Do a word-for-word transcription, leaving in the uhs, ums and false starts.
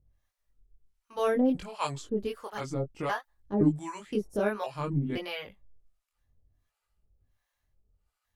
বৰ্ণাঢ্য সাংস্কৃতিক শোভাযাত্ৰা আৰু গুৰু শিষ্যৰ মহামিলনেৰ